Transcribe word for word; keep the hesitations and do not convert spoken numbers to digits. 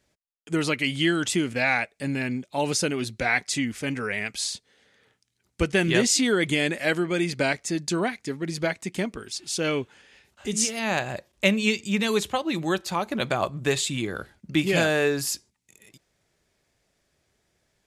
there was like a year or two of that, and then all of a sudden it was back to Fender amps. But then yep. this year again, everybody's back to direct. Everybody's back to Kempers. So it's yeah, and you you know it's probably worth talking about this year because. Yeah.